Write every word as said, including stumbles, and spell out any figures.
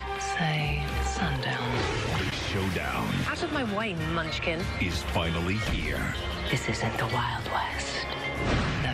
Say sundown. Showdown. Out of my way, Munchkin. Is finally here. This isn't the Wild West.